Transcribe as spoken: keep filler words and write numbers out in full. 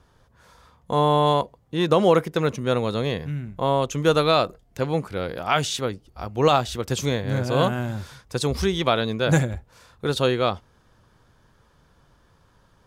어, 이 너무 어렵기 때문에 준비하는 과정이 음. 어, 준비하다가 대부분 그래요. 아 씨발 아, 몰라 씨발 대충 해. 그래서 네. 대충 후리기 마련인데 네. 그래서 저희가